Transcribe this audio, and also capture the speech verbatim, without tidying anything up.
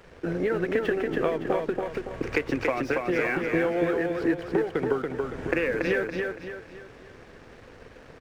You know, the kitchen, the kitchen uh, faucet. The kitchen faucet, yeah. yeah. You know, well, it's, it's broken, broken, broken. It is. Yes, yes, yes.